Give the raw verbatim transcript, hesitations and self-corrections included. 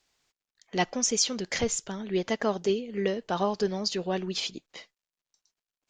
La concession de Crespin lui est accordée le par ordonnance du roi Louis-Philippe.